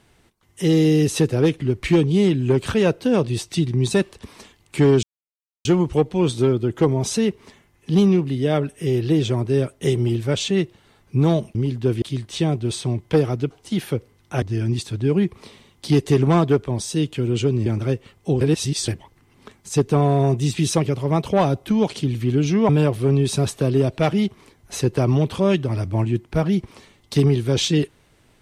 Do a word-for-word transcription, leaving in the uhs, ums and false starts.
Et c'est avec le pionnier, le créateur du style musette que je vous propose de, de commencer, l'inoubliable et légendaire Émile Vacher, nom Émile Deville qu'il tient de son père adoptif, accordéoniste de rue, qui était loin de penser que le jeune viendrait au célèbre. C'est en dix-huit cent quatre-vingt-trois à Tours qu'il vit le jour. Mère venue s'installer à Paris, c'est à Montreuil, dans la banlieue de Paris, qu'Émile Vacher